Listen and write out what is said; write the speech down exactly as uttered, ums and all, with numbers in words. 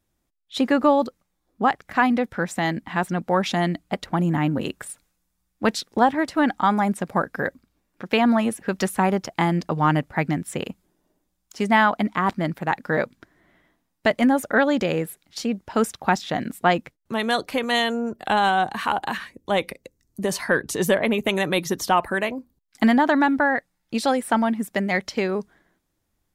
She Googled, what kind of person has an abortion at twenty-nine weeks? Which led her to an online support group for families who have decided to end a wanted pregnancy. She's now an admin for that group. But in those early days, she'd post questions like, my milk came in, uh, how, like, this hurts. Is there anything that makes it stop hurting? And another member, usually someone who's been there too,